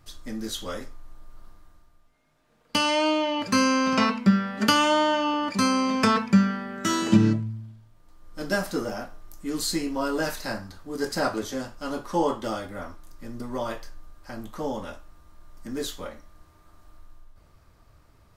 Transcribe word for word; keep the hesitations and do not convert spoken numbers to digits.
in this way. And after that you'll see my left hand with a tablature and a chord diagram in the right hand corner in this way.